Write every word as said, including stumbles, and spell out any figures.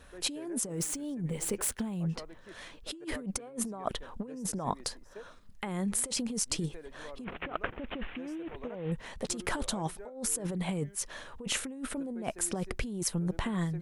Chienzo, seeing this, exclaimed, "He who dares not wins not." And, setting his teeth, he struck such a furious blow that he cut off all seven heads, which flew from the necks like peas from the pan.